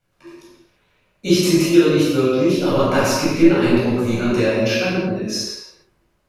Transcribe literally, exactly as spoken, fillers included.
Ich zitiere nicht wörtlich, aber das gibt den Eindruck wieder, der entstanden ist.